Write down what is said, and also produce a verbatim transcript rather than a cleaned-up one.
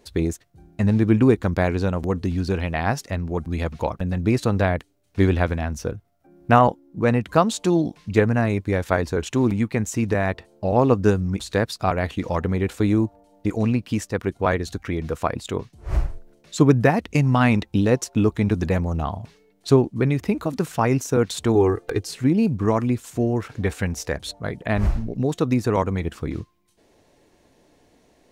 space. And then we will do a comparison of what the user had asked and what we have got. And then based on that, we will have an answer. Now, when it comes to Gemini A P I file search tool, you can see that all of the steps are actually automated for you. The only key step required is to create the file store. So with that in mind, let's look into the demo now. So when you think of the file search store, it's really broadly four different steps, right? And most of these are automated for you.